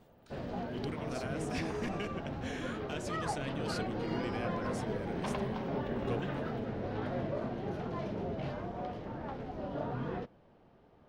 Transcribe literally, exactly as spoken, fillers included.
Y tú recordarás, hace unos años se me ocurrió una idea para hacer este, un cómic.